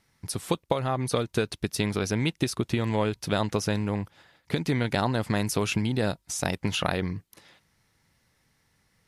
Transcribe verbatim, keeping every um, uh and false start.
zu Football haben solltet, beziehungsweise mitdiskutieren wollt während der Sendung, könnt ihr mir gerne auf meinen Social Media Seiten schreiben.